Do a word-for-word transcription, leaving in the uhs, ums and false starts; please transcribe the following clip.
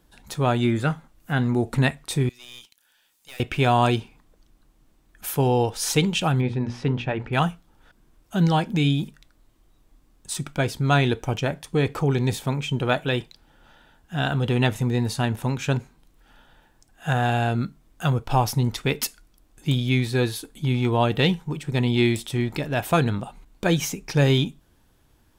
to our user, and we'll connect to the, the A P I for Cinch. I'm using the Cinch A P I. Unlike the Supabase Mailer project, we're calling this function directly, uh, and we're doing everything within the same function, um, and we're passing into it the user's U U I D, which we're going to use to get their phone number. Basically,